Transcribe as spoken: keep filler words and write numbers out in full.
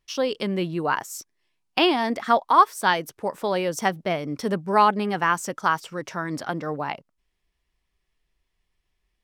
especially in the U S, and how offsides portfolios have been to the broadening of asset class returns underway.